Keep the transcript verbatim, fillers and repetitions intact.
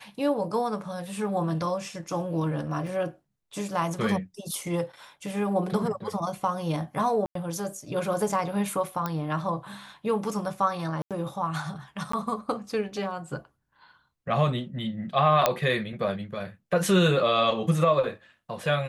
因为我跟我的朋友就是我们都是中国人嘛，就是就是来自不同对地区，就是我们都会有不同对对，的方言，然后我们有时候在有时候在家里就会说方言，然后用不同的方言来对话，然后就是这样子。然后你你啊，OK，明白明白。但是呃，我不知道诶，好像